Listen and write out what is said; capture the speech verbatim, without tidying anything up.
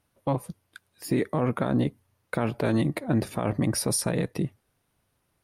of the Organic Gardening and Farming Society.